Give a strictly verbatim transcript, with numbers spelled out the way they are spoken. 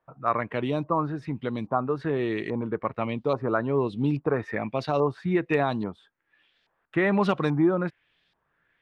Arrancaría entonces implementándose en el departamento hacia el año dos mil trece. Han pasado siete años. ¿Qué hemos aprendido en este